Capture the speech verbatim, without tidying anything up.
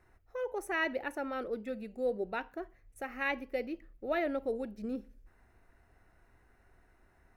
holko saabi asaman o jogi goobo bakka sahaaji kadi wayano ko woddi ni